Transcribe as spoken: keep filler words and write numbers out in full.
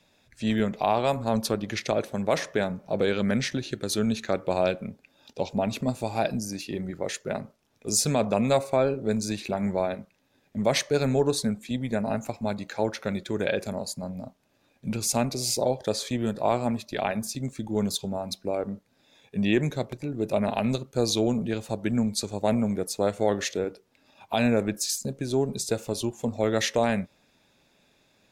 Vivi und Aram haben zwar die Gestalt von Waschbären, aber ihre menschliche Persönlichkeit behalten. Doch manchmal verhalten sie sich eben wie Waschbären. Das ist immer dann der Fall, wenn sie sich langweilen. Im Waschbärenmodus nimmt Vivi dann einfach mal die Couchgarnitur der Eltern auseinander. Interessant ist es auch, dass Vivi und Aram nicht die einzigen Figuren des Romans bleiben. In jedem Kapitel wird eine andere Person und ihre Verbindung zur Verwandlung der zwei vorgestellt. Eine der witzigsten Episoden ist der Versuch von Holger Stein,